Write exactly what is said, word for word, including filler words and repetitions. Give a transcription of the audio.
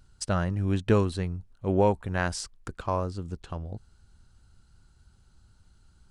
Stein, who was dozing, awoke and asked the cause of the tumult.